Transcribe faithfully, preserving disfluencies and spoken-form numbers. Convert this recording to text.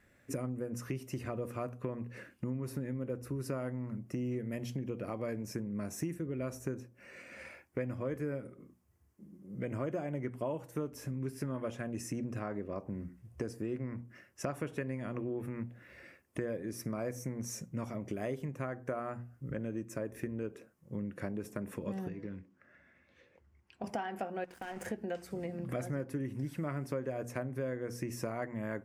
Sagen, wenn es richtig hart auf hart kommt. Nur muss man immer dazu sagen, die Menschen, die dort arbeiten, sind massiv überlastet. Wenn heute, wenn heute einer gebraucht wird, müsste man wahrscheinlich sieben Tage warten. Deswegen Sachverständigen anrufen. Der ist meistens noch am gleichen Tag da, wenn er die Zeit findet, und kann das dann vor Ort ja. regeln. Auch da einfach neutralen Dritten dazu nehmen. Was man natürlich nicht machen sollte als Handwerker, sich sagen, ja,